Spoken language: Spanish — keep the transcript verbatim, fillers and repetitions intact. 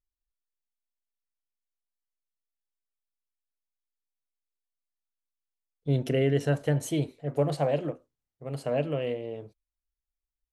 Increíble, Sebastián. Sí, es bueno saberlo. Es bueno saberlo. eh,